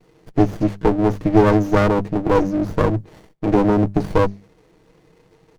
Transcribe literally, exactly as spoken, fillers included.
específico, algumas que viralizaram aqui no Brasil, sabe? Enganando o pessoal.